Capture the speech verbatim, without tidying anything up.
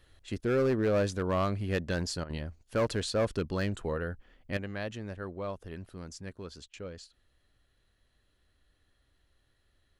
She thoroughly realized the wrong he had done Sonia, felt herself to blame toward her, and imagined that her wealth had influenced Nicholas's choice.